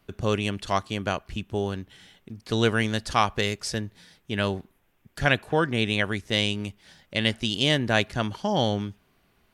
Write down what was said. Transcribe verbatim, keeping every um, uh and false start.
the podium talking about people and delivering the topics and, you know, kind of coordinating everything. And at the end, I come home